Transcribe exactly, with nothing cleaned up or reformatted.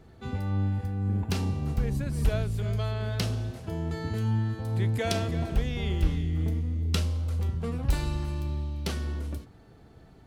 This is a man to come to me.